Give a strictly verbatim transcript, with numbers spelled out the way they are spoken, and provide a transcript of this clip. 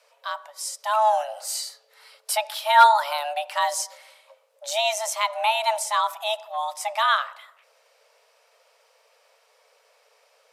Papa stones to kill him because Jesus had made himself equal to God.